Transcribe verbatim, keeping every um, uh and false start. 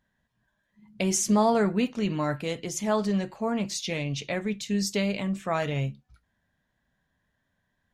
A smaller weekly market is held in the Corn Exchange every Tuesday and Friday.